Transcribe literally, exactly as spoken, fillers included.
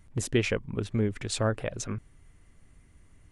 Miss Bishop was moved to sarcasm.